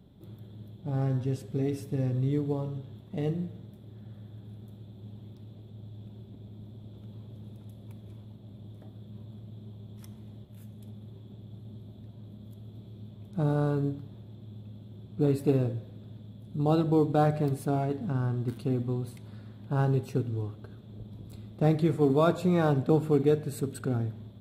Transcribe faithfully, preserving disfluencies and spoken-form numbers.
and just place the new one in. And place the motherboard back inside and the cables, and it should work. Thank you for watching, and don't forget to subscribe.